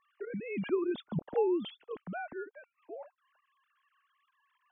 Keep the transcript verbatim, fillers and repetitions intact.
An angel is composed of matter and form.